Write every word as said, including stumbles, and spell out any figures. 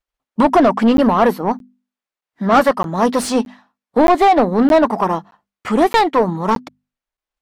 僕の国にもあるぞ。なぜか毎年、大勢の女の子からプレゼントをもらって